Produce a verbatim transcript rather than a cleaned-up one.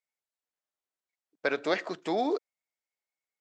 Pero tú, escu- tú